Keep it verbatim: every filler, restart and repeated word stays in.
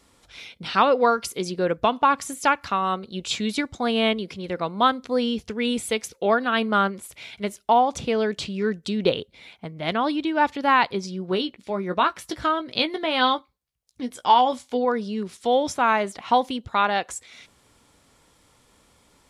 And how it works is you go to bump boxes dot com, you choose your plan. You can either go monthly, three, six, or nine months, and it's all tailored to your due date. And then all you do after that is you wait for your box to come in the mail. It's all for you, full-sized, healthy products.